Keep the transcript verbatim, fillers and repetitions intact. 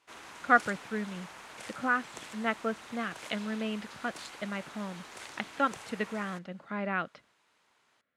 Carper threw me. The clasped necklace snapped and remained clutched in my palm. I thumped to the ground and cried out.